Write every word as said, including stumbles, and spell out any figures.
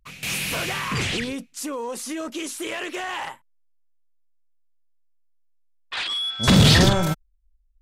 一丁お仕置きしてやるか。